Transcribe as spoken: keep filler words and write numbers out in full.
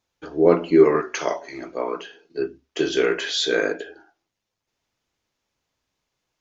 what you're talking about, the Desert said.